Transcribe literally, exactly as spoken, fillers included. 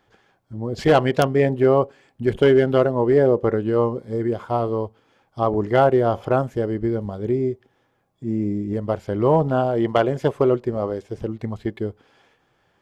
Muy- sí, a mí también, yo, yo estoy viviendo ahora en Oviedo, pero yo he viajado a Bulgaria, a Francia, he vivido en Madrid y, y en Barcelona y en Valencia fue la última vez, es el último sitio.